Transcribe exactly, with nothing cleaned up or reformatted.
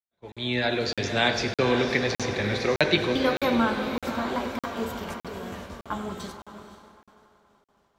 comida, los snacks y todo lo que necesita nuestro gatico. Y lo que más me gusta de Laika es que estudia a muchos